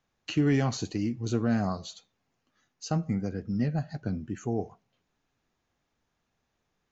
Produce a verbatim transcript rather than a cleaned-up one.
Curiosity was aroused, something that had never happened before.